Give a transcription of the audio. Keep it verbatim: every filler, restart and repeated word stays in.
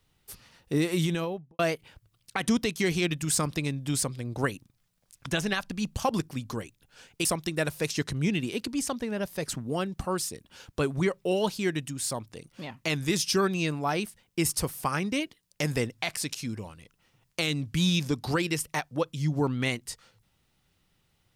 you know, but I do think you're here to do something and do something great. It doesn't have to be publicly great. It's something that affects your community. It could be something that affects one person, but we're all here to do something. Yeah. And this journey in life is to find it and then execute on it and be the greatest at what you were meant